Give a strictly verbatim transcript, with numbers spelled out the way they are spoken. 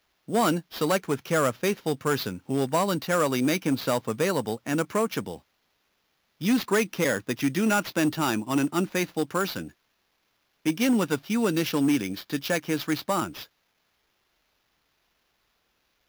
one. Select with care a faithful person who will voluntarily make himself available and approachable. Use great care that you do not spend time on an unfaithful person. Begin with a few initial meetings to check his response.